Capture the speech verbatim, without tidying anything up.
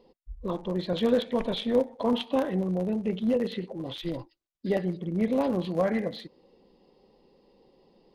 L'autorització d'explotació consta en el model de guia de circulació i ha d'imprimir-la l'usuari del sistema.